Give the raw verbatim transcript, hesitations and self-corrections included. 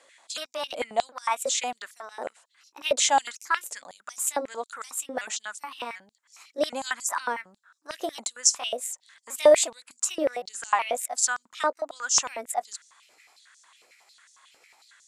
She had been in no wise ashamed of her love, and had shown it constantly by some little caressing motion of her hand, leaning on his arm, looking into his face, as though she were continually desirous of some palpable assurance of his